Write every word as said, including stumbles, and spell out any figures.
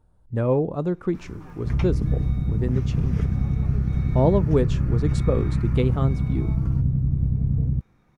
No other creature was visible within the chamber, all of which was exposed to Gahan's view.